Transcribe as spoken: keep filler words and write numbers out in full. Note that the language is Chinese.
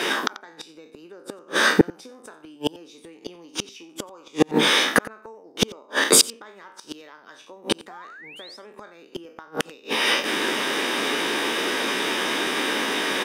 啊，但是咧，伫落做两千十二年的时阵，因为去收租的时阵，敢若讲有叫西班牙籍的人，还是讲其他毋知啥物款的伊的房客。